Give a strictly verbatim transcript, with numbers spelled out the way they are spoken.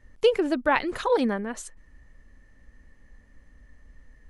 Think of the Breton calling on us.